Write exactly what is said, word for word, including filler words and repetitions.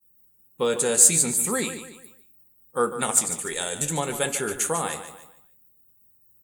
But uh, Season three, or not Season three, uh, Digimon Adventure Tri,